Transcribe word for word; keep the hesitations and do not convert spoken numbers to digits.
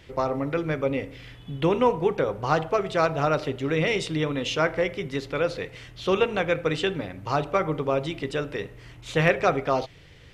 पारमंडल में बने दोनों गुट भाजपा विचारधारा से जुड़े हैं, इसलिए उन्हें शक है कि जिस तरह से सोलन नगर परिषद में भाजपा गुटबाजी के चलते शहर का विकास